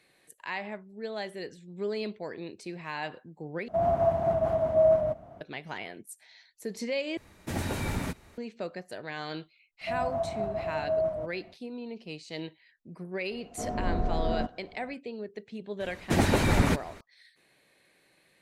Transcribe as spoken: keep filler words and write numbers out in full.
I have realized that it's really important to have great with my clients. So today really focus around how to have great communication, great um, follow-up, and everything with the people that are coming into the world.